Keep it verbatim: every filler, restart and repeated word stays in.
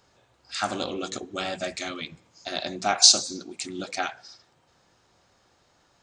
have a little look at where they're going. Uh, and that's something that we can look at